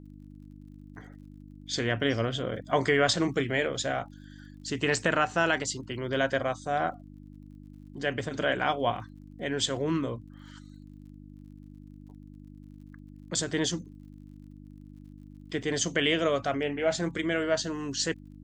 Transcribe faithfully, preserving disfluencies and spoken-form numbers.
Sería peligroso, ¿eh? Aunque iba a ser un primero, o sea, si tienes terraza, la que se te inunde la terraza, ya empieza a entrar el agua en un segundo. O sea, tiene su, que tiene su peligro también. Iba a ser un primero, iba a ser un séptimo.